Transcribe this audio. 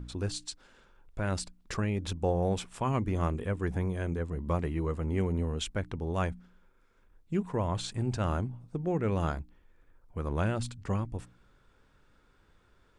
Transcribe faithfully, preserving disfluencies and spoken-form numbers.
lists, past trades balls, far beyond everything and everybody you ever knew in your respectable life, you cross, in time, the borderline, where the last drop of